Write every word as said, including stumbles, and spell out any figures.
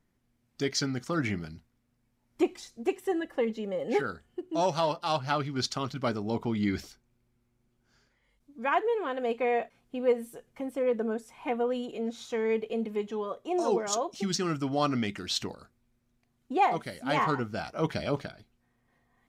Dixon the clergyman. Dix, Dixon the clergyman. Sure. Oh, how, how how he was taunted by the local youth. Rodman Wanamaker, he was considered the most heavily insured individual in the oh, world. So he was the owner of the Wanamaker store. Yes. Okay, yeah. I've heard of that. Okay, okay.